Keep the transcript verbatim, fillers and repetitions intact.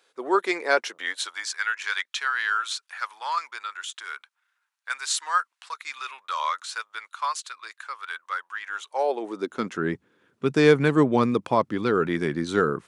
The working attributes of these energetic terriers have long been understood, and the smart, plucky little dogs have been constantly coveted by breeders all over the country, but they have never won the popularity they deserve.